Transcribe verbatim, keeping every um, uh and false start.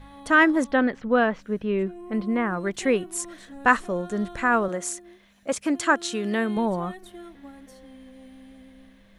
Time has done its worst with you, and now retreats, baffled and powerless. It can touch you no more.